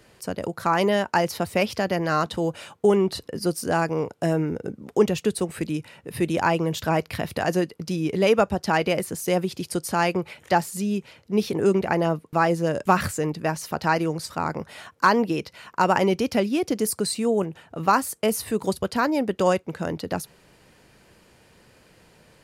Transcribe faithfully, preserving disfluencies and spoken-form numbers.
zwar der Ukraine als Verfechter der NATO und sozusagen ähm, Unterstützung für die, für die eigenen Streitkräfte. Also die Labour-Partei, der ist es sehr wichtig zu zeigen, dass sie nicht in irgendeiner Weise wach sind, was Verteidigungsfragen angeht. Aber eine detaillierte Diskussion, was es für Großbritannien bedeuten könnte, dass